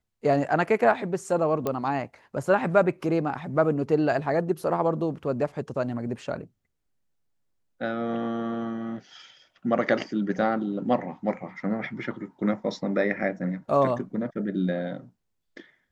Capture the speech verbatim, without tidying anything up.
يعني انا كده كده احب الساده برضه، انا معاك، بس انا احبها بالكريمه، احبها بالنوتيلا، الحاجات دي بصراحه برضه بتوديها في حته تانيه، ما اكدبش عليك. آه، مرة أكلت البتاع ال- مرة مرة عشان أنا ما بحبش آكل الكنافة أصلا بأي حاجة تانية. أكلت اه. الكنافة بال...